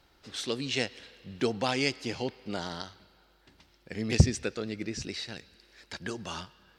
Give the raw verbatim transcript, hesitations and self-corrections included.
Sloví, že doba je těhotná. Nevím, jestli jste to někdy slyšeli. Ta doba